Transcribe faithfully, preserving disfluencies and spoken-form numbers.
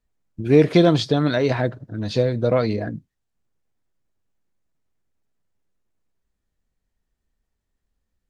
غير كده مش هتعمل اي حاجه، انا شايف ده رايي يعني.